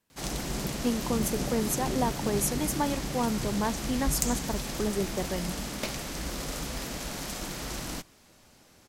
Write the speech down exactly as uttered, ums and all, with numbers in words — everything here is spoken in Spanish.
En consecuencia, la cohesión es mayor cuanto más finas son las partículas del terreno.